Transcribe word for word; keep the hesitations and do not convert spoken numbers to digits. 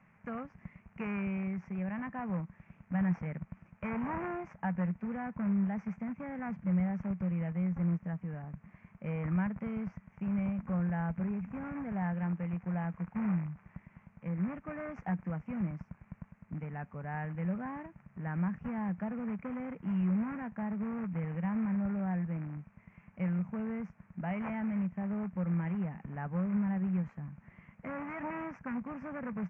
que se llevarán a cabo van a ser el lunes, apertura con la asistencia de las primeras autoridades de nuestra ciudad. El martes, cine con la proyección de la gran película Cocoon. El miércoles, actuaciones de la Coral del Hogar, la magia a cargo de Keller y humor a cargo del gran Manolo Albéniz. El jueves, baile amenizado por María, la voz maravillosa. El viernes, concurso de repostería.